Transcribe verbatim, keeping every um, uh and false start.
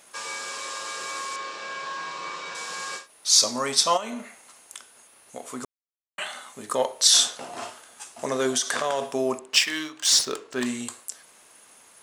Summary time. What have we got? We've got one of those cardboard tubes that the